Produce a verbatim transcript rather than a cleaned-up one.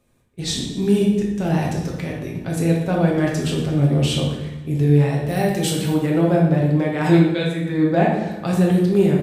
És mit találtatok eddig? Azért tavaly március óta nagyon sok idő eltelt, és hogyha ugye novemberig megállunk az időbe, azelőtt milyen